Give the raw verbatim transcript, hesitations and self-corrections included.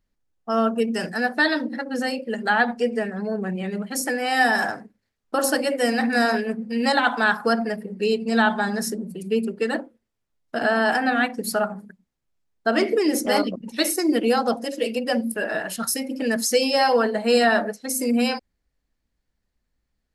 اه جدا، انا فعلا بحب زيك الالعاب جدا عموما، يعني بحس ان هي فرصة جدا ان احنا نلعب مع اخواتنا في البيت، نلعب مع الناس اللي في البيت وكده. فانا معاكي بصراحة. طب انت بالنسبة لك اه بتحسي ان الرياضة بتفرق جدا في شخصيتك النفسية، ولا هي بتحسي ان هي